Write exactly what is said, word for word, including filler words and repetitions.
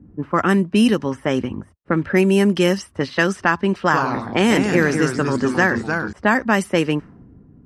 for unbeatable savings. From premium gifts to show-stopping flowers wow. and, and irresistible, irresistible desserts. Dessert. Start by saving